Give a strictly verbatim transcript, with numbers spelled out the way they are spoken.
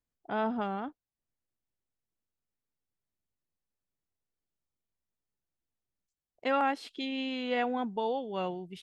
Aham. Eu acho que é uma boa o